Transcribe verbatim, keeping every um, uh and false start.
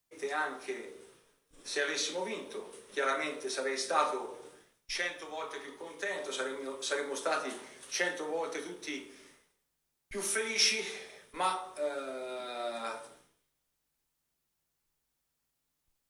Anche se avessimo vinto, chiaramente sarei stato cento volte più contento, saremmo, saremmo stati cento volte tutti più felici, ma eh,